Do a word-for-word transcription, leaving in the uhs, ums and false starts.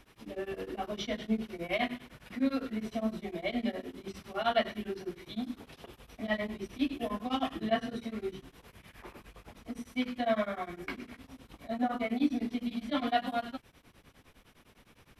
le, la recherche nucléaire que les sciences humaines, l'histoire, la philosophie, la linguistique ou encore la sociologie. C'est un, un organisme qui est divisé en laboratoires